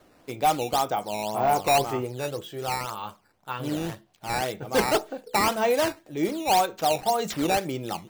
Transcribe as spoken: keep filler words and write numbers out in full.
突然間冇交集喎。係啊，各自認真讀書啦嚇。啱嘅。係咁啊，但係咧戀愛就開始咧面臨